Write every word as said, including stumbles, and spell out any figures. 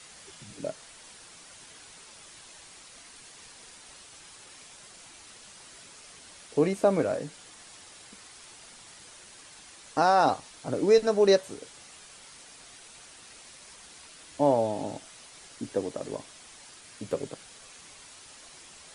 لا.鳥侍。ああ、あの、上登るやつ。ああ、行ったことあるわ。行ったことある。